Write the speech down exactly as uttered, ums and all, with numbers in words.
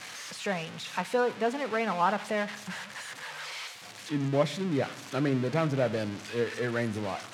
strange. I feel like, doesn't it rain a lot up there? In Washington, yeah. I mean, the times that I've been, it, it rains a lot.